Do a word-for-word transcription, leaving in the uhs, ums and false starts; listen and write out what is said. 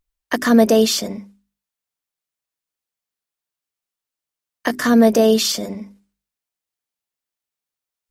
accommodation, accommodation.